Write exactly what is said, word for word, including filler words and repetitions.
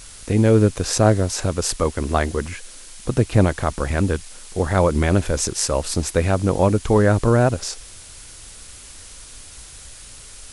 They know that the Sagas have a spoken language, but they cannot comprehend it, or how it manifests itself, since they have no auditory apparatus.